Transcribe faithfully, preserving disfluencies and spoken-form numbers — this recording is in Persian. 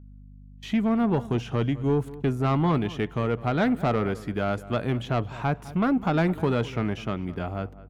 شیوانا با خوشحالی گفت که زمان شکار پلنگ فرا رسیده است و امشب حتما پلنگ خودش را نشان می‌دهد.